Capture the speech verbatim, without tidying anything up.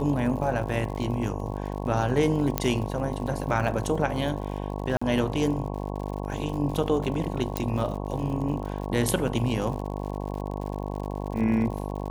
Ngày hôm qua là về tìm hiểu và lên lịch trình, sau đây chúng ta sẽ bàn lại và chốt lại nhé. Bây giờ ngày đầu tiên hãy cho tôi cái biết cái lịch trình mà ông đề xuất và tìm hiểu. Ừ,